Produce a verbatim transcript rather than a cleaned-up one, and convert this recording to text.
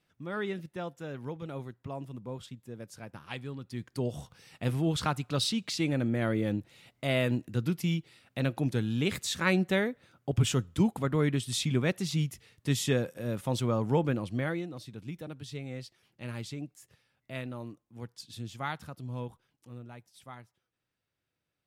Marion vertelt uh, Robin over het plan van de boogschietwedstrijd. Nou, hij wil natuurlijk toch. En vervolgens gaat hij klassiek zingen naar Marion. En dat doet hij. En dan komt er licht, schijnt er, op een soort doek, waardoor je dus de silhouetten ziet tussen uh, van zowel Robin als Marion, als hij dat lied aan het bezingen is. En hij zingt en dan wordt zijn zwaard gaat omhoog. En dan lijkt het zwaard